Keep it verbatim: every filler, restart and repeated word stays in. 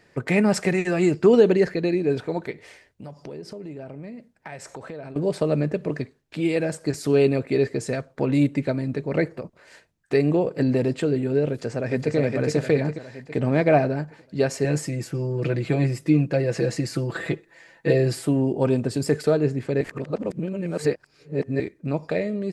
¿Por qué no has querido ir? Tú deberías querer ir. Es como que no puedes obligarme a escoger algo solamente porque quieras que suene o quieres que sea políticamente correcto. Tengo el derecho de yo de rechazar a gente que me parece fea, que no me agrada, ya sea si su religión es distinta, ya sea si su, ge- eh, su orientación sexual es diferente. Pero no, pero a mí no me hace, eh, ne- no cae en mis